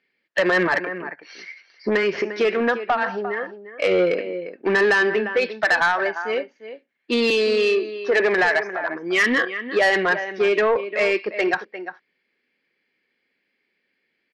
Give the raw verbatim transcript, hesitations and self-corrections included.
tema de marketing. Me dice, quiero una página, eh, una landing page para A B C y quiero que me la hagas para mañana y además quiero eh, que tenga